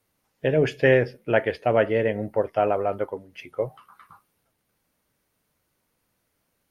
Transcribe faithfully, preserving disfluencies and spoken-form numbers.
¿ era usted la que estaba ayer en un portal hablando con un chico?